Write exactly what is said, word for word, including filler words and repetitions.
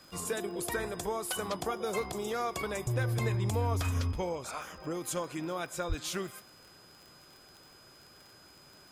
He said it was Saint the boss, and my brother hooked me up, and ain't definitely more. Pause. Real talk, you know I tell the truth.